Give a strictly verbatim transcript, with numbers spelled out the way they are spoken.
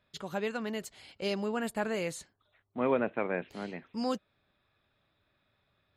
Javier Domenech, eh, muy buenas tardes. Muy buenas tardes, Noelia. Muy